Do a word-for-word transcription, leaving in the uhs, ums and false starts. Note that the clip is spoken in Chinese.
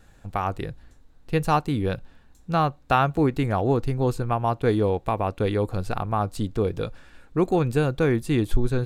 八点，天差地远。那答案不一定啊，我有听过是妈妈对，也有爸爸对，有可能是阿嬷寄对的。如果你真的对于自己的出生